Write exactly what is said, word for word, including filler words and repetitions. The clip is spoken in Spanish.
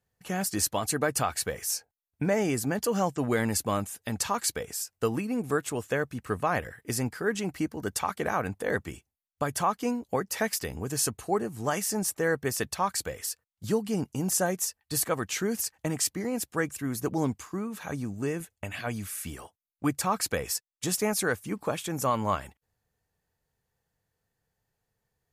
Podcast is sponsored by Talkspace. May is Mental Health Awareness Month, and Talkspace, the leading virtual therapy provider, is encouraging people to talk it out in therapy. By talking or texting with a supportive, licensed therapist at Talkspace, you'll gain insights, discover truths, and experience breakthroughs that will improve how you live and how you feel. With Talkspace, just answer a few questions online.